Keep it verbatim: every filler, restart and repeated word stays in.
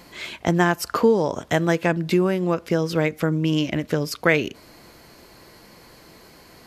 And that's cool. And like, I'm doing what feels right for me, and it feels great.